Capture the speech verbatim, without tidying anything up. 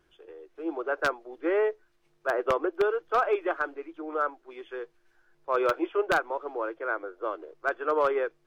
تو این مدت هم بوده و ادامه داره تا عید همدلی که اون هم پویش پایانیشون در ماه مبارک رمضانه. و جناب آقای